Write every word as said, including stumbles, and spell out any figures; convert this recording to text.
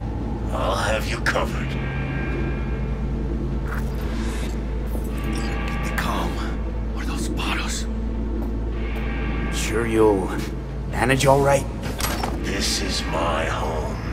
I'll have you covered. Keep the calm, or they'll spot us. Sure you'll manage all right? This is my home.